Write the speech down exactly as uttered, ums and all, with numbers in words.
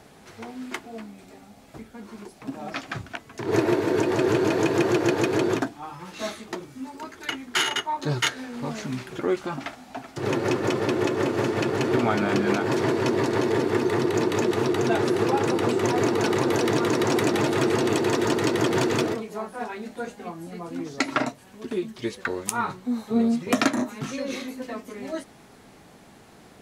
Помню, помню, да. Приходили с тобой. Ага, сейчас секунду. Ну вот пока так, вот, в общем, тройка. Нормальная длина. Они точно вам не могли. Три, три с половиной. А,